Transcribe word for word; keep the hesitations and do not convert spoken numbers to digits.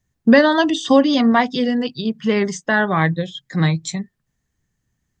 Ben ona bir sorayım. Belki elinde iyi playlistler vardır kına için.